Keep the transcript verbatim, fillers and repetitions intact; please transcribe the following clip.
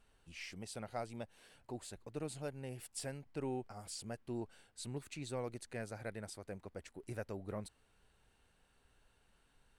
Již my se nacházíme kousek od rozhledny v centru a jsme tu s mluvčí zoologické zahrady na Svatém Kopečku Ivetou Gronc.